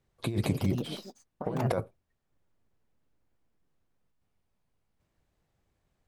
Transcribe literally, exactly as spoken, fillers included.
كتير كتير. كتير. وانت؟